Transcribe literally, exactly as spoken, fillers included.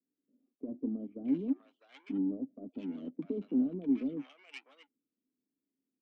que hace más daño, no pasa nada. Tú puedes fumar marihuana